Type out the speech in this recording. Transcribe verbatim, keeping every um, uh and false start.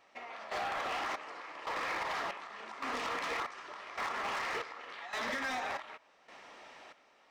And I'm gonna